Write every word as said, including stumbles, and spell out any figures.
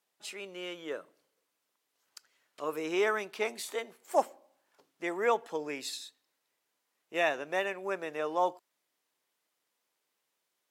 country near you. Over here in Kingston, phew, they're real police. Yeah, the men and women, they're local.